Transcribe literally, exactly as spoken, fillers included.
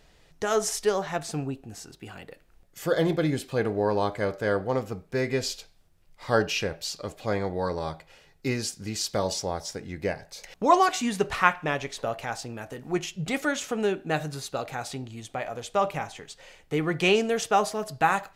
does still have some weaknesses behind it. For anybody who's played a Warlock out there, one of the biggest hardships of playing a Warlock is the spell slots that you get. Warlocks use the Pact Magic spellcasting method, which differs from the methods of spellcasting used by other spellcasters. They regain their spell slots back